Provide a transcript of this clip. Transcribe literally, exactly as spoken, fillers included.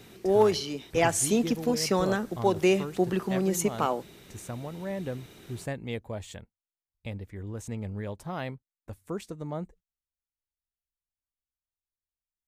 Hoje, é assim que funciona o poder público municipal. To someone random who sent me a question. And if you're listening in real time, the first of the month